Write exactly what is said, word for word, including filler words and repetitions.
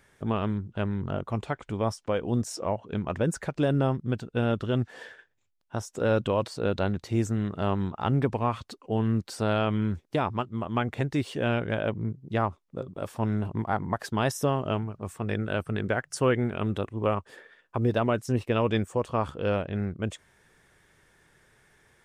immer im, im äh, Kontakt. Du warst bei uns auch im Adventskalender mit äh, drin, hast äh, dort äh, deine Thesen ähm, angebracht und ähm, ja, man, man kennt dich äh, äh, ja von Max Meister, äh, von den äh, von den Werkzeugen. Äh, darüber haben wir damals nämlich genau den Vortrag äh, in Mönch